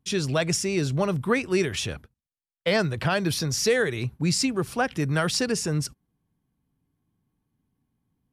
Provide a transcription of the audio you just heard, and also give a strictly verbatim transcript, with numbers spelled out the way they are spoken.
Bush's legacy is one of great leadership and the kind of sincerity we see reflected in our citizens'